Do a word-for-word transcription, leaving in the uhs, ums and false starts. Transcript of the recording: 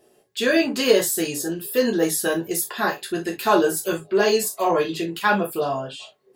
During deer season, Finlayson is packed with the colours of blaze orange and camouflage.